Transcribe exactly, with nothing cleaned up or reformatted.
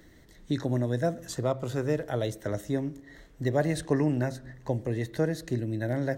Y como novedad se va a proceder a la instalación de varias columnas con proyectores que iluminarán la